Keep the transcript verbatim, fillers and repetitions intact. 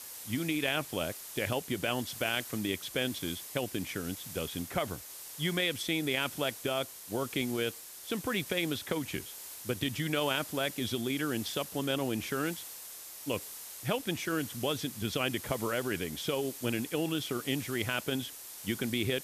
You need Aflac to help you bounce back from the expenses health insurance doesn't cover. You may have seen the Aflac Duck working with some pretty famous coaches, but did you know Aflac is a leader in supplemental insurance? Look, health insurance wasn't designed to cover everything, so when an illness or injury happens, you can be hit